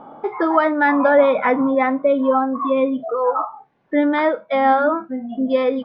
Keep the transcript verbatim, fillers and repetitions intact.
Estuvo al mando del almirante John Jellicoe, primer Earl Jellicoe.